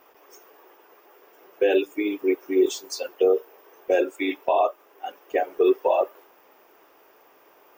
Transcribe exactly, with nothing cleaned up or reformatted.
Belfield Recreation Centre, Belfield Park and Kemble Park.